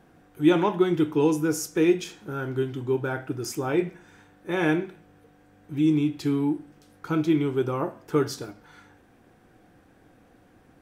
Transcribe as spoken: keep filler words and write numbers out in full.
We are not going to close this page. I'm going to go back to the slide, and we need to continue with our third step.